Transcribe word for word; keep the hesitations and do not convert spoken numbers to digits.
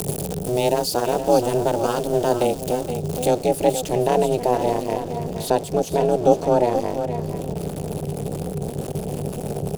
ਮੇਰਾ ਸਾਰਾ ਭੋਜਨ ਬਰਬਾਦ ਹੁੰਦਾ ਦੇਖ ਕੇ, ਕਿਉਂਕਿ ਫਰਿੱਜ ਠੰਡਾ ਨਹੀਂ ਕਰ ਰਿਹਾ ਹੈ, ਸੱਚਮੁੱਚ ਮੈਨੂੰ ਦੁੱਖ ਹੋ ਰਿਹਾ ਹੈ।